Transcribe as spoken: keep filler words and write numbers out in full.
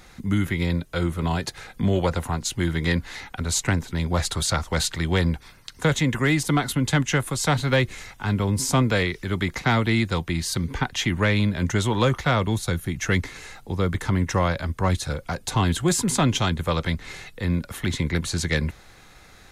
moving in overnight, more weather fronts moving in, and a strengthening west or southwesterly wind. thirteen degrees, the maximum temperature for Saturday, and on Sunday it'll be cloudy. There'll be some patchy rain and drizzle, low cloud also featuring, although becoming dry and brighter at times, with some sunshine developing in fleeting glimpses again.